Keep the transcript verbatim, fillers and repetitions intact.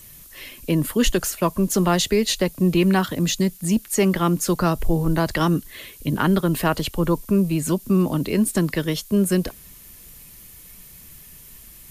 In Frühstücksflocken zum Beispiel steckten demnach im Schnitt siebzehn Gramm Zucker pro hundert Gramm. In anderen Fertigprodukten wie Suppen und Instantgerichten sind